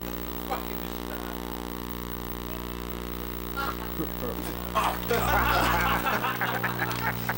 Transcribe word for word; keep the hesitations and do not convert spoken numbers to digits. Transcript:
Fucking